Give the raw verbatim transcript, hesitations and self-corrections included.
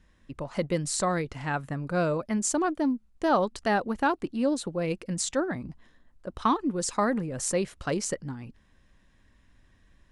People had been sorry to have them go, and some of them felt that without the eels awake and stirring, the pond was hardly a safe place at night.